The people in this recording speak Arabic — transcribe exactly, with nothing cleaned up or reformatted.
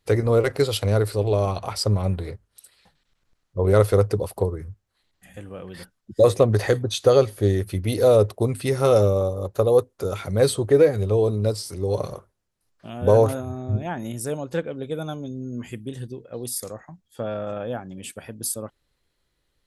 محتاج ان هو يركز عشان يعرف يطلع احسن ما عنده يعني، او يعرف يرتب افكاره يعني. حلو قوي ده. انت اصلا بتحب تشتغل في في بيئة تكون فيها تلوت حماس وكده يعني، اللي هو الناس اللي هو آه، باور. انا يعني زي ما قلت لك قبل كده، انا من محبي الهدوء قوي الصراحه، فيعني مش بحب الصراحه